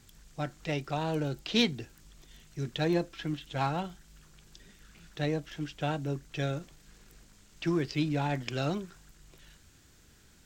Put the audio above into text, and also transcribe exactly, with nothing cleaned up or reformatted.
what they call a kid. You tie up some straw, tie up some straw about uh, two or three yards long,